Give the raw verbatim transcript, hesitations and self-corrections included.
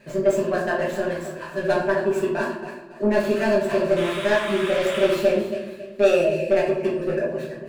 de cinquanta persones doncs, van participar, una xifra doncs, que ens demostra l'interès creixent per, per aquest tipus de proposta.